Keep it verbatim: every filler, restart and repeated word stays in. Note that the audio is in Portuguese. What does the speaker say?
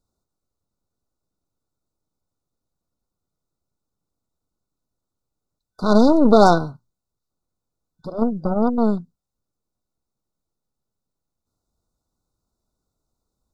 Caramba! Grandona.